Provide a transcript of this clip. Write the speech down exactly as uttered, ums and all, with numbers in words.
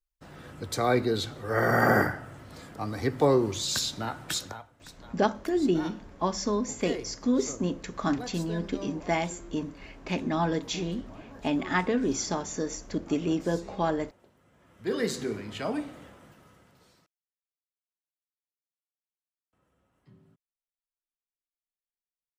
The tigers roar, and the hippos snap, snap, snap. Doctor Lee also said schools need to continue to invest in technology and other resources to deliver quality. Billy's doing, shall we?